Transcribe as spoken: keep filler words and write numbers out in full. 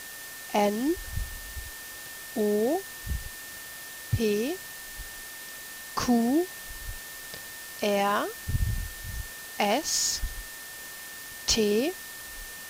N O P Q R S T